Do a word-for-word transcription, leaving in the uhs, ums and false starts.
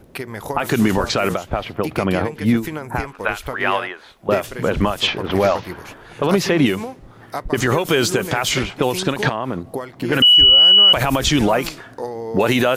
I couldn't be more excited about Pastorfield coming. I hope you have that reality left as much as well. But let me say to you, if your hope is that Pastor Philip's going to come and you're going to, by how much you like what he does,